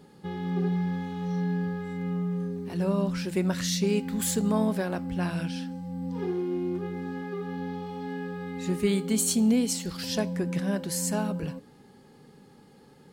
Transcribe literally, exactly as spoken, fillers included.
Alors je vais marcher doucement vers la plage. Je vais y dessiner sur chaque grain de sable